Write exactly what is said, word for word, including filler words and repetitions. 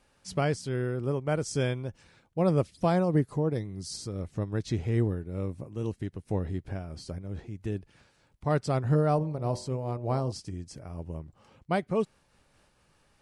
Spicer, Little Medicine, one of the final recordings uh, from Richie Hayward of Little Feat before he passed. I know he did parts on her album and also on Wild Steed's album. Mike Post.